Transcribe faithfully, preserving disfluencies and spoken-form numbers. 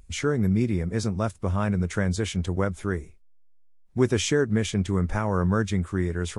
ensuring the medium isn't left behind in the transition to Web three. With a shared mission to empower emerging creators from